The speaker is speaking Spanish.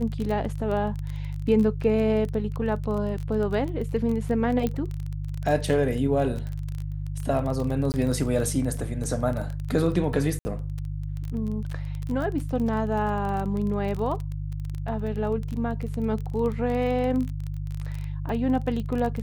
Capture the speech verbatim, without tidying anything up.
tranquila, estaba viendo qué película puedo, puedo ver este fin de semana. ¿Y tú? Ah, chévere, igual. Estaba más o menos viendo si voy al cine este fin de semana. ¿Qué es lo último que has visto? Mm, no he visto nada muy nuevo. A ver, la última que se me ocurre... Hay una película que